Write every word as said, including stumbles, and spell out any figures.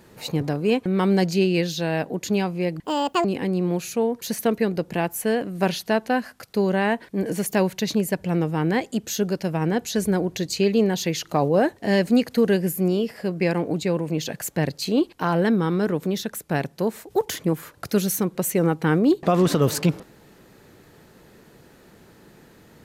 w Śniadowie. Mam nadzieję, że uczniowie pełni animuszu przystąpią do pracy w warsztatach, które zostały wcześniej zaplanowane i przygotowane przez nauczycieli naszej szkoły. W niektórych z nich biorą udział również eksperci, ale mamy również ekspertów, uczniów, którzy są pasjonatami. Paweł Sadowski.